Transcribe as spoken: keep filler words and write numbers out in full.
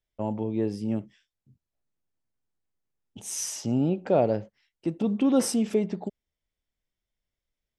É um hambúrguerzinho. Sim, cara. Que tudo, tudo assim feito com.